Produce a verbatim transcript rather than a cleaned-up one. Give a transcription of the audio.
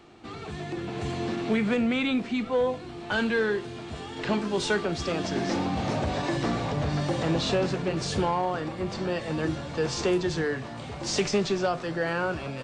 We've been meeting people under comfortable circumstances. And the shows have been small and intimate, and the stages are six inches off the ground. And